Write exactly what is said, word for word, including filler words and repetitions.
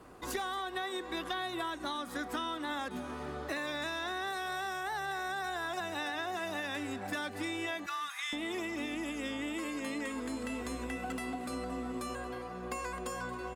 شانه‌ای به غیر از آستانت ای تکیه گاهی